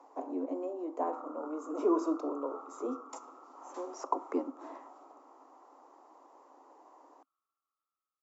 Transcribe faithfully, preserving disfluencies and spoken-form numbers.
you and then you die for no reason. You also don't know. You see? So Scorpion.